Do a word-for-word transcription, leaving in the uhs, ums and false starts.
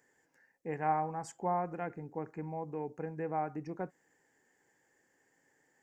Era una squadra che in qualche modo prendeva dei giocatori